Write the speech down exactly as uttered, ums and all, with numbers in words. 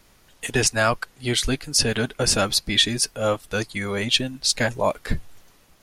It is now usually considered a subspecies of the Eurasian skylark.